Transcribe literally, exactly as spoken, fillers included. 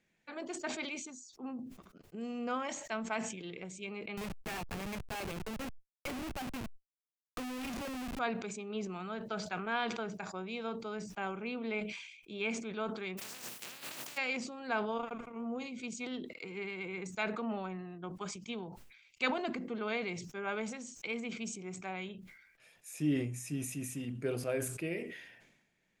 Realmente estar feliz es un, no es tan fácil así en, en esta, en esta área. Entonces, es muy fácil como irse mucho al pesimismo, ¿no? De todo está mal, todo está jodido, todo está horrible y esto y lo otro. Y es un labor muy difícil eh, estar como en lo positivo. Qué bueno que tú lo eres, pero a veces es difícil estar ahí. Sí, sí, sí, sí, pero ¿sabes qué?